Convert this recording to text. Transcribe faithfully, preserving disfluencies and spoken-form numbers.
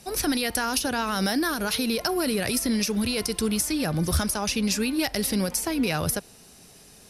ثمانية عشر عاما عن رحيل أول رئيس للجمهورية التونسية منذ خمسة وعشرين جويلية ألف وتسعمائة وسبعة